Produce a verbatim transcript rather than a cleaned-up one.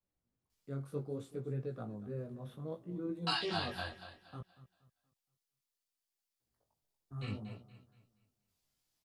約束をしてくれてたので、まあ、その友人と、まはいはいはいはい。あ、あの、うんうん。